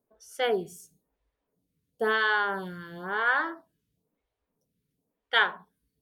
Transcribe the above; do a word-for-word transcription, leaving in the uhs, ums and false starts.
Seis. Tá. Tá.